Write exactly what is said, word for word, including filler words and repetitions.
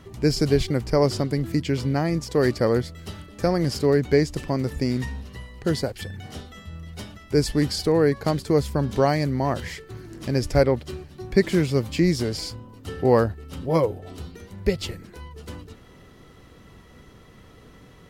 This edition of Tell Us Something features nine storytellers telling a story based upon the theme perception. This week's story comes to us from Brian Marsh and is titled Pictures of Jesus, or Whoa, Bitchin'.